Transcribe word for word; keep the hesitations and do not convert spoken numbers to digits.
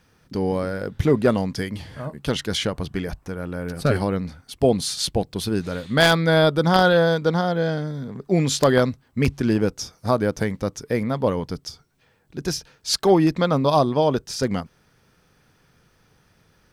då eh, plugga någonting. Ja. Kanske ska köpas biljetter eller att vi har en sponsspot och så vidare. Men eh, den här, den här eh, onsdagen, mitt i livet, hade jag tänkt att ägna bara åt ett lite skojigt men ändå allvarligt segment.